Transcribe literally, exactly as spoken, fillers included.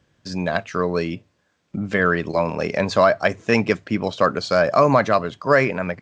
is naturally very lonely. And so I, I think if people start to say, oh, my job is great and I make